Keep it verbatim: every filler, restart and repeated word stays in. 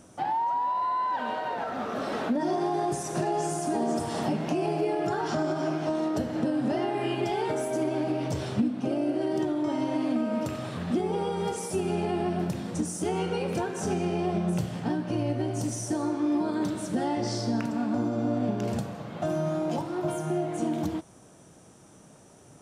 Last Christmas I gave you my heart, but the very next day you gave it away. This year, to save me from tears, I'll give it to someone special.